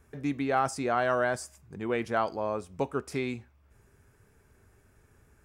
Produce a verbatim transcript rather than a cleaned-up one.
DiBiase, I R S, the New Age Outlaws, Booker T,